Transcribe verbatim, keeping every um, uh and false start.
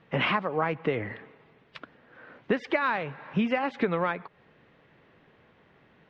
and have it right there. This guy, he's asking the right question.